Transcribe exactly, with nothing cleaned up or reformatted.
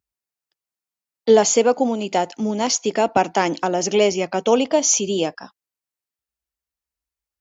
La seva comunitat monàstica pertany a l'Església Catòlica Siríaca.